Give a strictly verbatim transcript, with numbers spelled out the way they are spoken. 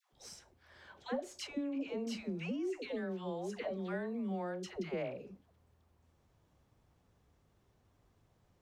Let's tune into these intervals and learn more today.